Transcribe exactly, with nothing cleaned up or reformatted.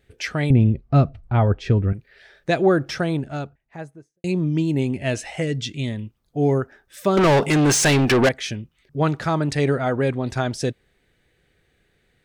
training up our children. That word train up has the same meaning as hedge in or funnel in the same direction. One commentator I read one time said,